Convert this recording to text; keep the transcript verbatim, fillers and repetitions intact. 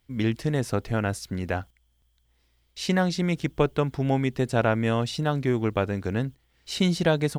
밀튼에서 태어났습니다. 신앙심이 깊었던 부모 밑에 자라며 신앙교육을 받은 그는 신실하게